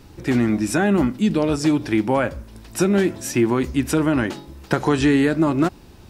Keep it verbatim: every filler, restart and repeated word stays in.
aktivnim dizajnom i dolazi u tri boje, crnoj, sivoj i crvenoj. Također je jedna od